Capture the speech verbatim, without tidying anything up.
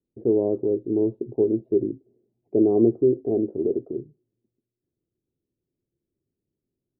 Prague was the most important city economically and politically.